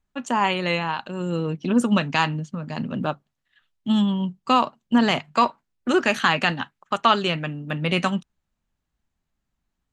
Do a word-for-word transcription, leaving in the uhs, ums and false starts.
เข้าใจเลยอ่ะเออคิดรู้สึกเหมือนกันรู้สึกเหมือนกันเหมือนแบบอืมก็นั่นแหละก็รู้สึกคล้ายๆกันอ่ะเพราะตอนเรียนมันมันไม่ได้ต้อง